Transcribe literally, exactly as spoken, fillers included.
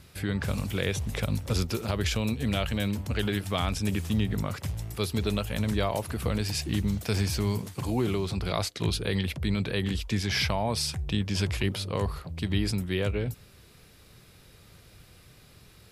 führen kann und leisten kann. Also da habe ich schon im Nachhinein relativ wahnsinnige Dinge gemacht. Was mir dann nach einem Jahr aufgefallen ist, ist eben, dass ich so ruhelos und rastlos eigentlich bin und eigentlich diese Chance, die dieser Krebs auch gewesen wäre,